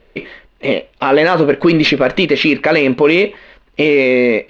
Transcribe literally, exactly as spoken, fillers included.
eh, ha allenato per quindici partite circa l'Empoli e